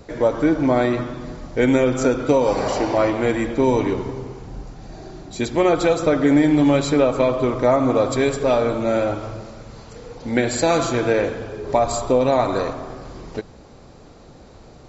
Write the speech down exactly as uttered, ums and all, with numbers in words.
cu atât mai înălțător și mai meritoriu. Și spun aceasta gândindu-mă și la faptul că anul acesta, în mesajele pastorale